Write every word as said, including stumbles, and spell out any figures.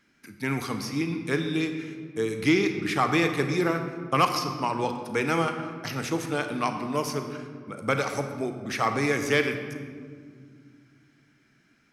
اثنين وخمسين اللي جه بشعبيه كبيره تناقصت مع الوقت، بينما احنا شفنا ان عبد الناصر بدا حكمه بشعبيه زادت